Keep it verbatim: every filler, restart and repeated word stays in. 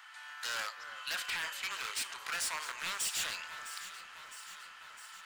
the left hand fingers to press on the main string.